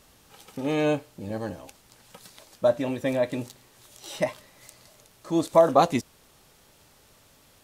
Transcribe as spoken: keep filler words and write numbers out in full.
Eh, you never know. About the only thing I can... Yeah. Coolest part about these